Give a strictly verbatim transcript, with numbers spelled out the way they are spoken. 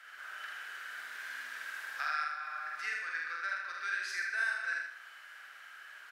А демоны, которые всегда